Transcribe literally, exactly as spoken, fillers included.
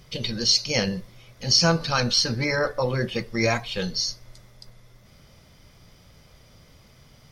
to the skin and sometimes severe allergic reactions.